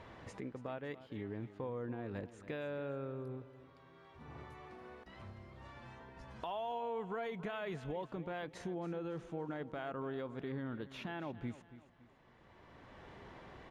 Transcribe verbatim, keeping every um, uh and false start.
Let's think about it here in Fortnite. Let's go. Alright guys, welcome back to another Fortnite battle royale video here on the channel. Before